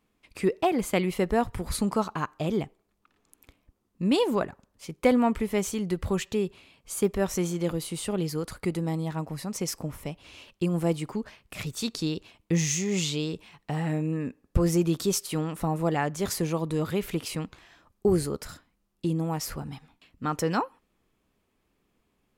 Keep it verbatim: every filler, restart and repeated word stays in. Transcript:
que elle, ça lui fait peur pour son corps à elle. Mais voilà, c'est tellement plus facile de projeter ses peurs, ses idées reçues sur les autres que de manière inconsciente, c'est ce qu'on fait. Et on va du coup critiquer, juger, euh, poser des questions, enfin voilà, dire ce genre de réflexion aux autres et non à soi-même. Maintenant,